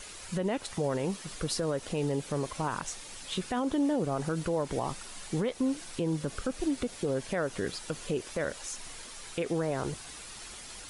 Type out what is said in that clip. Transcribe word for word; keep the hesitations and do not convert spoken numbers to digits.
The next morning, as Priscilla came in from a class, she found a note on her door block written in the perpendicular characters of Kate Ferris. It ran,